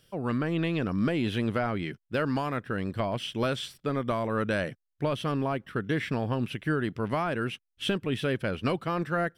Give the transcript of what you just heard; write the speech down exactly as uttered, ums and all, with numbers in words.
remaining an amazing value. Their monitoring costs less than a dollar a day. Plus, unlike traditional home security providers, SimpliSafe has no contract,